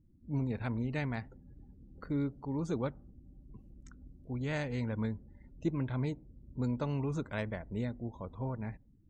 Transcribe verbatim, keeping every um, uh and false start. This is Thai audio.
มึงอย่าทำงี้ได้ไหมคือกูรู้สึกว่ากูแย่เองแหละมึงที่มันทำให้มึงต้องรู้สึกอะไรแบบนี้กูขอโทษนะ